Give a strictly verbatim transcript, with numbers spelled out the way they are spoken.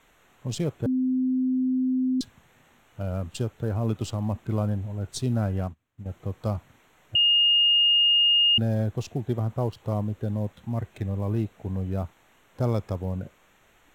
on sijoittaja, ää, sijoittaja hallitusammattilainen olet sinä ja, ja tota, tuossa kuultiin vähän taustaa, miten olet markkinoilla liikkunut ja tällä tavoin